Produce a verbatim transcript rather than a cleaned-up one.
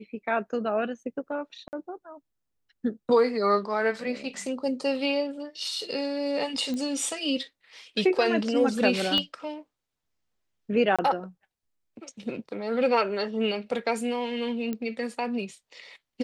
verificar toda a hora se aquilo estava fechado ou não. Pois, eu agora verifico cinquenta vezes eh, antes de sair. E Porquê que não quando metes não uma câmara verifico. virada? Também é verdade, mas não, por acaso não, não, não tinha pensado nisso.